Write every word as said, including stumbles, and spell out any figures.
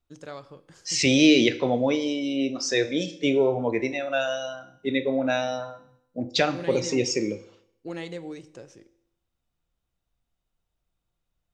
el trabajo. Sí, y es como muy, no sé, místico, como que tiene una, tiene como una, un charm, Un por aire, así decirlo. un aire budista, sí.